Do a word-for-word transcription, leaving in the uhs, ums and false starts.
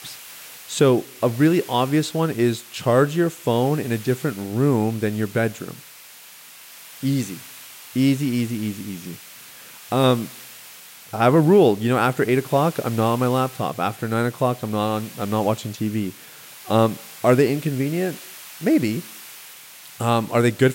So a really obvious one is charge your phone in a different room than your bedroom. Easy, easy, easy, easy, easy. Um, I have a rule, you know, after eight o'clock, I'm not on my laptop. After nine o'clock, I'm not on, I'm not watching T V. Um, are they inconvenient? Maybe. Um, are they good